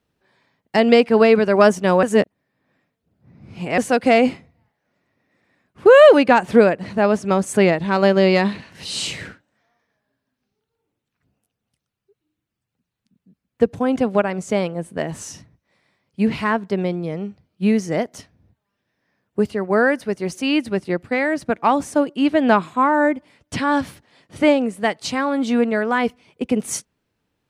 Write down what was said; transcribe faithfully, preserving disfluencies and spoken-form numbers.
and make a way where there was no, was it? It's okay. Woo, we got through it. That was mostly it. Hallelujah. Whew. The point of what I'm saying is this. You have dominion. Use it with your words, with your seeds, with your prayers, but also even the hard, tough things that challenge you in your life. It can